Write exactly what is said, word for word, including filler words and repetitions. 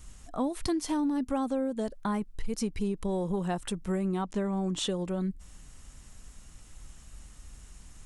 I often tell my brother that I pity people who have to bring up their own children.